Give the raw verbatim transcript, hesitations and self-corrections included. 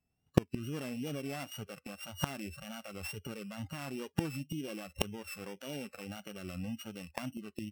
Con chiusura in lieve rialzo per Piazza Affari, frenata dal settore bancario, positive le altre borse europee trainate dall'annuncio del quantitative